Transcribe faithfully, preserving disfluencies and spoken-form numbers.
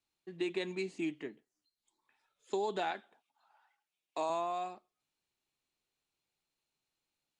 they can be seated, so that uh,